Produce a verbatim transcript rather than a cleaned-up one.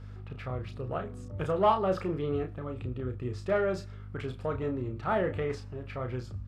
to charge the lights. It's a lot less convenient than what you can do with the Asteras, which is plug in the entire case and it charges